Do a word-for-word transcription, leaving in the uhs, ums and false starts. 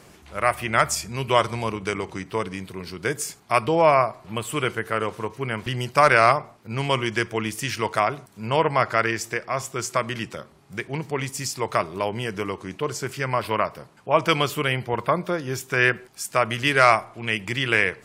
rafinați, nu doar numărul de locuitori dintr-un județ. A doua măsură pe care o propunem, limitarea numărului de polițiști locali, norma care este astăzi stabilită de un polițist local la o mie de locuitori să fie majorată. O altă măsură importantă este stabilirea unei grile